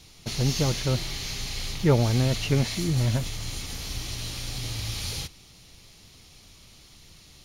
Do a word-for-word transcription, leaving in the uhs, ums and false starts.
等轿车用完了要清洗呢。